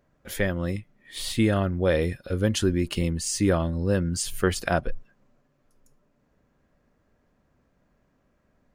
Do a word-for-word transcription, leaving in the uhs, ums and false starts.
family, Xian Wei, eventually became Xiong Lim's first abbot.